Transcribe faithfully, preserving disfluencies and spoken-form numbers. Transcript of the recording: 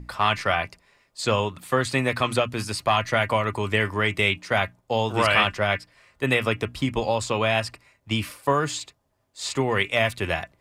contract. So the first thing that comes up is the Spot Track article. They're great. They track all of these right. contracts. Then they have like the People Also Ask. The first story after that